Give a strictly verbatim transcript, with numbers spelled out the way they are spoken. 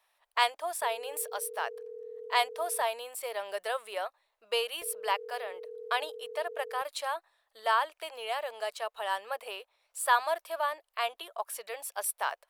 Anthocyanins असतात. अँथोसायनिनचे रंगद्रव्य बेरीज, ब्लॅककरंट आणि इतर प्रकारच्या लाल ते निळ्या रंगाच्या फळांमध्ये सामर्थ्यवान अँटीऑक्सिडंट्स असतात.